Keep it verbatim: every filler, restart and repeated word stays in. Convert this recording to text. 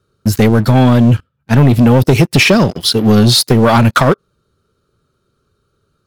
They were gone. I don't even know if they hit the shelves. It was, they were on a cart.